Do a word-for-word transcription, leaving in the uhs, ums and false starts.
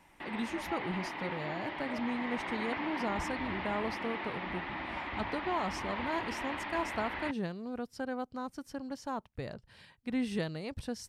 Když už jsme u historie, tak zmíním ještě jednu zásadní událost tohoto období. A to byla slavná islandská stávka žen v roce devatenáct set sedmdesát pět, kdy ženy přes